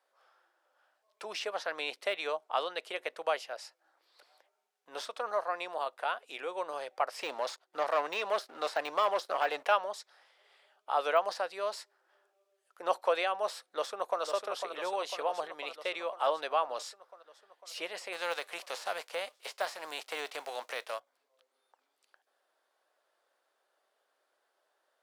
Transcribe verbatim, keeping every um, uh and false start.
Tú llevas al ministerio a donde quiera que tú vayas. Nosotros nos reunimos acá y luego nos esparcimos. Nos reunimos, nos animamos, nos alentamos, adoramos a Dios, nos codeamos los unos con los, los otros con y los luego llevamos el ministerio a donde vamos. Si eres seguidor de Cristo, ¿sabes qué? Estás en el ministerio de tiempo completo.